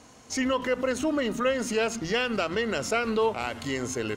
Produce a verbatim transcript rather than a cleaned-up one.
sino que presume influencias y anda amenazando a quien se le